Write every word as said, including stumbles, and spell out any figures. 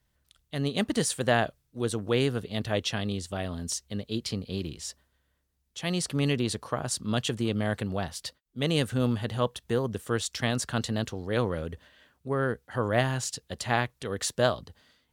And the impetus for that was a wave of anti-Chinese violence in the eighteen eighties. Chinese communities across much of the American West, many of whom had helped build the first transcontinental railroad, were harassed, attacked, or expelled,